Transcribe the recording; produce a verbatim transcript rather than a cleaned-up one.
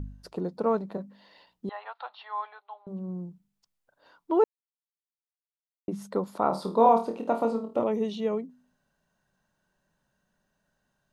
música eletrônica, e aí eu tô de olho num num esse que eu faço, gosto, que tá fazendo pela região.